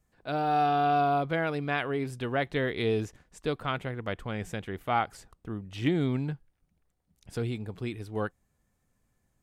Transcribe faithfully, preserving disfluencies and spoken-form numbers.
Uh, apparently Matt Reeves, director, is still contracted by twentieth Century Fox through June, so he can complete his work